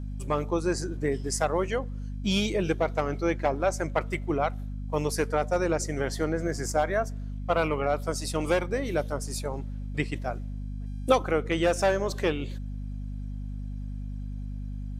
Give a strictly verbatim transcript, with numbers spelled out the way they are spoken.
bancos de, de desarrollo y el departamento de Caldas en particular, cuando se trata de las inversiones necesarias para lograr la transición verde y la transición digital. No, creo que ya sabemos que el